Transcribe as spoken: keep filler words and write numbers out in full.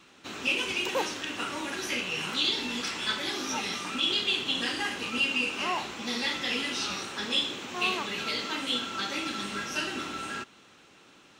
நல்லா கையில அன்னை எனக்கு ஒரு ஹெல்ப் பண்ணி அதை சொல்லுமா